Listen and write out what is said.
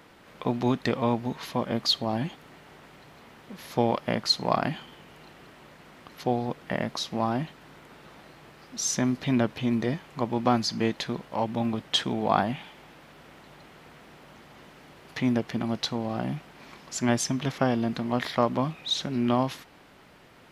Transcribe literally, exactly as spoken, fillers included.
obude obu four x y four x y four x y simphinda phinde ngoba ubanzi bethu obongo two y phinda phinda ngo two y singayisimplify lento ngohlobo so north